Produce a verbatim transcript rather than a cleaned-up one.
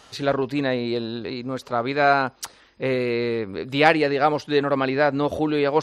Si la rutina y, el, y nuestra vida eh, diaria, digamos, de normalidad, no julio y agosto,